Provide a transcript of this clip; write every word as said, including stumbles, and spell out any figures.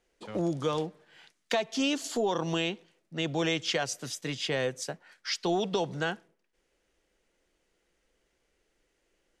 угол. Какие формы наиболее часто встречаются? Что удобно?